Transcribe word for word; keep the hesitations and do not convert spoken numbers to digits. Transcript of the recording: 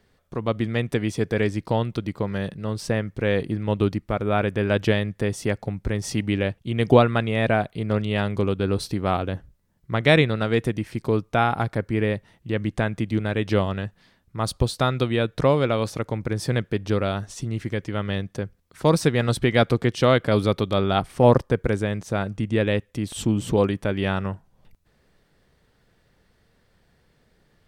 Probabilmente vi siete resi conto di come non sempre il modo di parlare della gente sia comprensibile in egual maniera in ogni angolo dello stivale. Magari non avete difficoltà a capire gli abitanti di una regione, ma spostandovi altrove la vostra comprensione peggiora significativamente. Forse vi hanno spiegato che ciò è causato dalla forte presenza di dialetti sul suolo italiano.